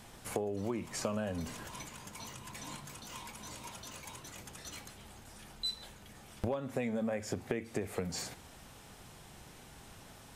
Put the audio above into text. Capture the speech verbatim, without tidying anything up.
for weeks on end. One thing that makes a big difference